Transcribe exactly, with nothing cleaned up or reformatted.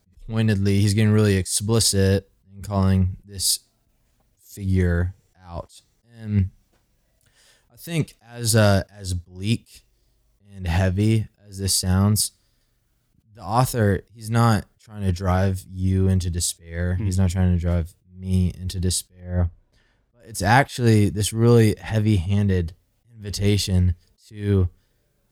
pointedly, he's getting really explicit in calling this figure out. And I think as uh, as bleak and heavy as this sounds, the author, he's not trying to drive you into despair. Mm-hmm. He's not trying to drive me into despair. But it's actually this really heavy-handed invitation to